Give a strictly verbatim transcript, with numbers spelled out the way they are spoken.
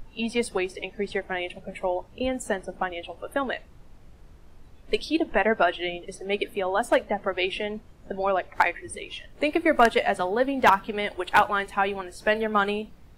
easiest ways to increase your financial control and sense of financial fulfillment. The key to better budgeting is to make it feel less like deprivation and more like prioritization. Think of your budget as a living document which outlines how you want to spend your money